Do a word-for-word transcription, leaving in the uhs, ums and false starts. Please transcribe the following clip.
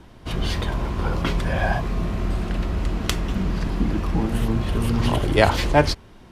Just gonna put that in the corner. Oh, yeah, that's